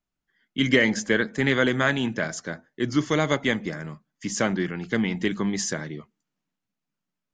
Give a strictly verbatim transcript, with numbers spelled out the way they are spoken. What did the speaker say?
Il gangster teneva le mani in tasca e zufolava pian piano, fissando ironicamente il commissario.